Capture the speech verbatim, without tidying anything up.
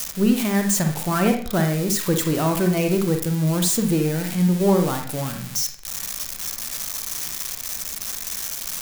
We had some quiet plays, which we alternated with the more severe and warlike ones.